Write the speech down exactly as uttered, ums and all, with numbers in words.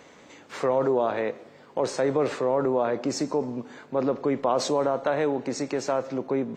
Fraud हुआ है और साइबर फ्रॉड हुआ है। किसी को मतलब कोई पासवर्ड आता है, वो किसी के साथ कोई